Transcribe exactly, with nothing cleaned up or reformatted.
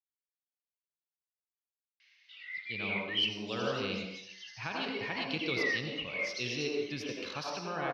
you know, is learning how do you how do you get those inputs? Is it does the customer